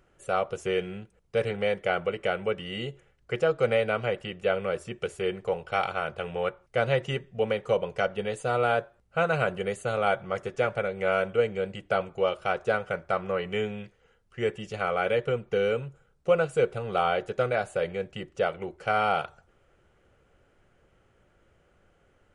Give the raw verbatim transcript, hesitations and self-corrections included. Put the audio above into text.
ยี่สิบเปอร์เซ็นต์ แต่ถึงแม้นการบริการบ่ดีเขาเจ้าก็แนะนําให้ทิปอย่างน้อย สิบเปอร์เซ็นต์ ของค่าอาหารทั้งหมดการให้ทิปบ่แม่นข้อบังคับอยู่ในสหรัฐร้านอาหารอยู่ในสหรัฐมักจะจ้างพนักงานด้วยเงินที่ต่ำกว่าค่าจ้างขั้นต่ำหน่อยนึงเพื่อที่จะหารายได้เพิ่มเติมพวกนักเสิร์ฟทั้งหลายจะต้องได้อาศัยเงินทิปจากลูกค้า